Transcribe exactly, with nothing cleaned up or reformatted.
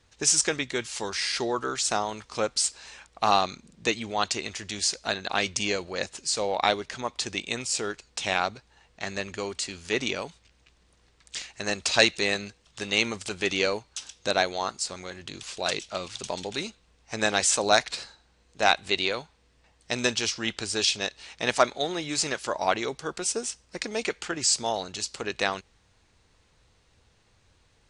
This is going to be good for shorter sound clips um, that you want to introduce an idea with. So I would come up to the Insert tab and then go to Video and then type in the name of the video that I want. So I'm going to do Flight of the Bumblebee, and then I select that video and then just reposition it. And if I'm only using it for audio purposes, I can make it pretty small and just put it down